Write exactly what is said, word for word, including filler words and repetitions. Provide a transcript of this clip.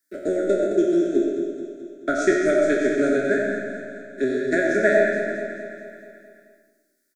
Orada bulunduğu aşırı parçacıklarını e, tercüme etti.